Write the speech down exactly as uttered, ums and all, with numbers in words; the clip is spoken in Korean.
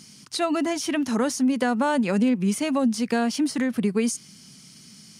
추억은 한시름 덜었습니다만 연일 미세먼지가 심수를 부리고 있습니다.